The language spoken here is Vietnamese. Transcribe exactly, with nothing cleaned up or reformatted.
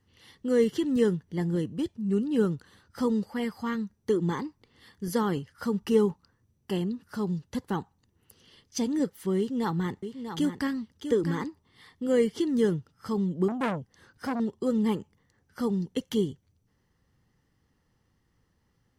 Người khiêm nhường là người biết nhún nhường, không khoe khoang, tự mãn, giỏi không kiêu, kém không thất vọng. Trái ngược với ngạo mạn, kiêu căng, tự mãn, người khiêm nhường không bướng bỉnh, không ương ngạnh, không ích kỷ.